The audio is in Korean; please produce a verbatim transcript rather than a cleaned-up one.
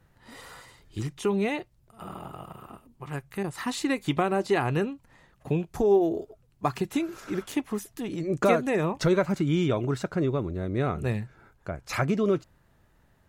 일종의 어, 뭐랄까요, 사실에 기반하지 않은 공포 마케팅 이렇게 볼 수도 있겠네요. 그러니까 저희가 사실 이 연구를 시작한 이유가 뭐냐면, 네. 그러니까 자기 돈을